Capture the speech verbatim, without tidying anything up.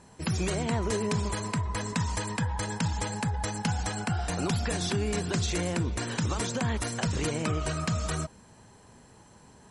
Смелым. Ну скажи, зачем вам ждать апрель?